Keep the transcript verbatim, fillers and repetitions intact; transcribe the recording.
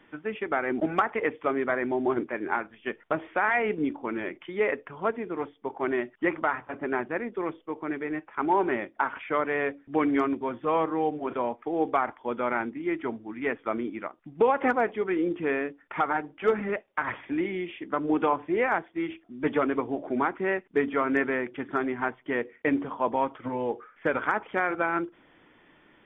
ارزش برای امت اسلامی برای ما مهمترین ارزشه و سعی میکنه که یه اتحادی درست بکنه، یک وحدت نظری درست بکنه بین تمام اقشار بنیانگذار و مدافع و برپادارنده جمهوری اسلامی ایران، با توجه به اینکه توجه اصلیش و مدافع اصلیش به جانب حکومت، به جانب کسانی هست که انتخابات رو سرقت کردند